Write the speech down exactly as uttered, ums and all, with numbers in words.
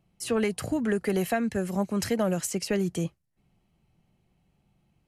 sur les troubles que les femmes peuvent rencontrer dans leur sexualité.